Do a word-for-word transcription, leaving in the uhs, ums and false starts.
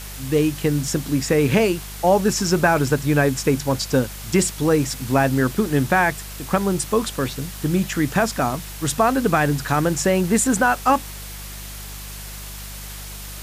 they can simply say, hey, all this is about is that the United States wants to displace Vladimir Putin. In fact, the Kremlin spokesperson, Dmitry Peskov, responded to Biden's comments saying this is not up